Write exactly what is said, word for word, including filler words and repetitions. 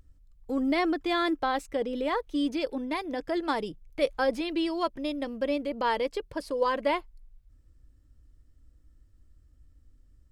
उ'न्नै मतेहान पास करी लेआ की जे उ'न्नै नकल मारी ते अजें बी ओह् अपने नंबरें दे बारे च फसोआ 'रदा ऐ।